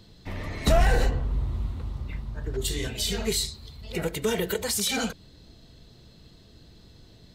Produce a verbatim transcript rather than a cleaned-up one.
Ada bocil yang di sini, guys. Tiba-tiba ada kertas di sini.